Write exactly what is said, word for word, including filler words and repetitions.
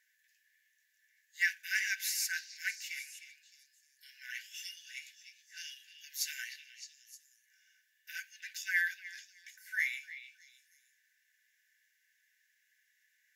Yet I have set my king on my holy hill of Zion. I will declare the decree.